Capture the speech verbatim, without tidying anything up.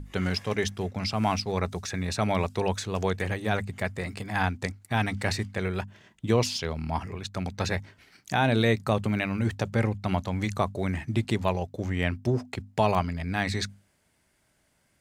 esteettömyys todistuu, kun saman suorituksen ja samoilla tuloksilla voi tehdä jälkikäteenkin äänten, äänen käsittelyllä, jos se on mahdollista, mutta se äänen leikkautuminen on yhtä peruuttamaton vika kuin digivalokuvien puhkipalaminen. Näin siis